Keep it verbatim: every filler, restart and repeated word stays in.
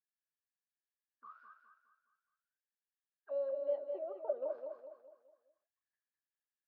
เออเนี่ยพี่ก็ขนลุก